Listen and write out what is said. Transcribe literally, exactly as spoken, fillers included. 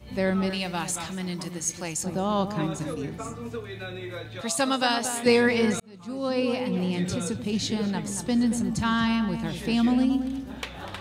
There are many of us coming into this place with all kinds of fears. For some of us, there is the joy and the anticipation of spending some time with our family.